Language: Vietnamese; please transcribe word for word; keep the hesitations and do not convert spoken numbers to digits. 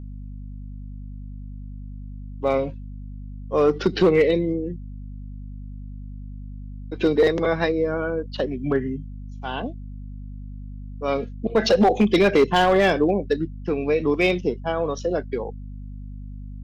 Vâng. Ờ, thực thường thì em thực thường thì em ờ, hay ờ, chạy một mình sáng. Vâng, nhưng mà chạy bộ không tính là thể thao nha, đúng không? Tại vì thường với đối với em thể thao nó sẽ là kiểu